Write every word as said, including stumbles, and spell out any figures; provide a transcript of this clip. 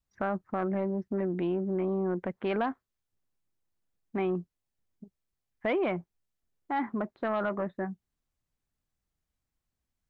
सब फल है जिसमें बीज नहीं होता। केला? नहीं। सही है। एह, बच्चा वाला क्वेश्चन।